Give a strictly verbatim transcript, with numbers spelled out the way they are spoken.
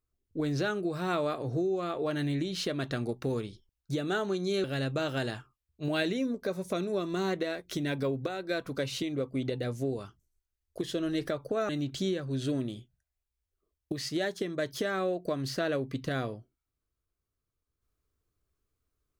Wenzangu hawa huwa wananilisha matango pori. Jamaa mwenyewe ghalabaghala. Mwalimu kafafanua mada kinagaubaga tukashindwa kuidadavua. Kusononeka kwa nanitia huzuni. Usiache mbachao kwa msala upitao.